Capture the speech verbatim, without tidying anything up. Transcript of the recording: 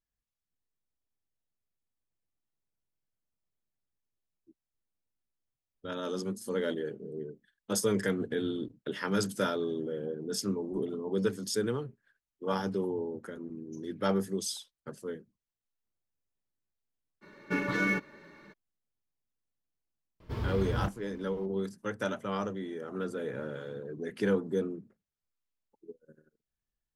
لا لا، لازم تتفرج عليه يعني. اصلا كان ال- الحماس بتاع ال- الناس الموجو- اللي موجوده في السينما لوحده كان يتباع بفلوس حرفيا. أوي عارف يعني، لو اتفرجت على أفلام عربي عاملة زي آه، زي كيرة والجن،